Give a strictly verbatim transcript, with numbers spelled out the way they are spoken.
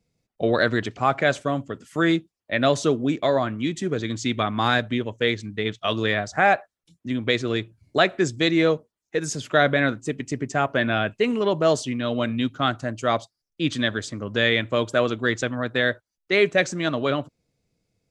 or wherever you get your podcast from for the free. And also, we are on YouTube, as you can see by my beautiful face and Dave's ugly ass hat. You can basically like this video, hit the subscribe banner at the tippy tippy top, and uh, ding the little bell so you know when new content drops each and every single day. And folks, that was a great segment right there. Dave texted me on the way home